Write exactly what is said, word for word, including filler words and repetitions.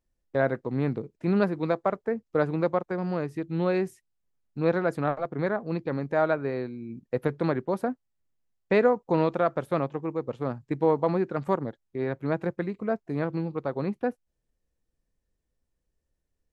Te la recomiendo. Tiene una segunda parte, pero la segunda parte, vamos a decir, no es, no es relacionada a la primera, únicamente habla del efecto mariposa, pero con otra persona, otro grupo de personas. Tipo, vamos a decir Transformers, que las primeras tres películas tenían los mismos protagonistas,